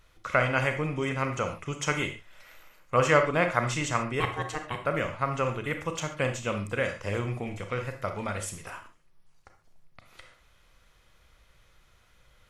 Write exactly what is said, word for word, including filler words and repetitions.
우크라이나 해군 무인 함정 두 척이 러시아군의 감시 장비에 포착됐다며 함정들이 포착된 지점들에 대응 공격을 했다고 말했습니다.